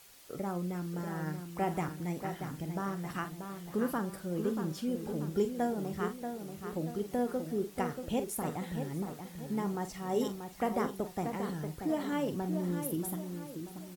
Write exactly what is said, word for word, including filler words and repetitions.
เรานำมาประดับในอาหารกันบ้างนะคะคุณผู้ฟังเคยได้ยินชื่อผงกลิตเตอร์ไหมคะผงกลิตเตอร์ก็คือกากเพชรใส่อาหารนำมาใช้ประดับตกแต่งอาหารเพื่อให้มันมีสีสัน